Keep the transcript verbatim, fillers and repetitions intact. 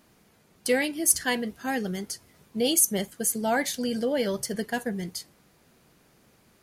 During his time in Parliament, Naismith was largely loyal to the government.